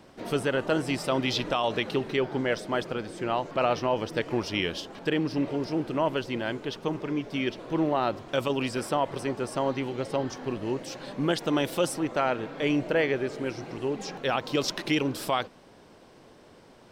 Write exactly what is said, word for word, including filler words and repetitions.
Fazer a transição digital daquilo que é o comércio mais tradicional para as novas tecnologias. Teremos um conjunto de novas dinâmicas que vão permitir, por um lado, a valorização, a apresentação, a divulgação dos produtos, mas também facilitar a entrega desses mesmos produtos àqueles que queiram, de facto,